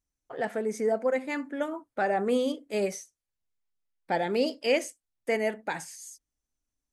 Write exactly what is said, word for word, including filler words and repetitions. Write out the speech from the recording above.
La felicidad, por ejemplo, para mí es, para mí es tener paz.